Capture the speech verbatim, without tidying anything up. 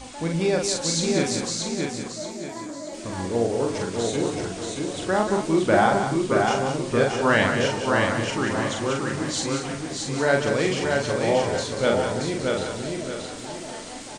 When he had succeeded from the old orchard, Scrapper flew back, flew back on the dead branch, branch trees where he received congratulations, congratulations, feathers, feathers.